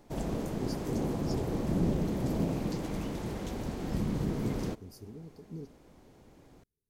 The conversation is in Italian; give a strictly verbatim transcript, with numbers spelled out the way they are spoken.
Conservato nel